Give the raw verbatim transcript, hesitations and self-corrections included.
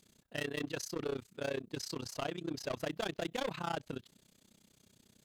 and, and just sort of uh, just sort of saving themselves. They don't. They go hard for the